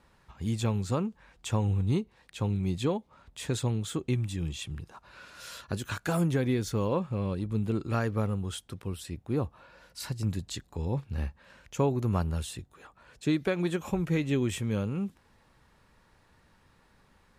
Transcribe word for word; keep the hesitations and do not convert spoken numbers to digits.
이정선, 정훈이, 정미조, 최성수, 임지훈 씨입니다. 아주 가까운 자리에서 어, 이분들 라이브 하는 모습도 볼 수 있고요. 사진도 찍고 네, 저하고도 만날 수 있고요. 저희 백뮤직 홈페이지에 오시면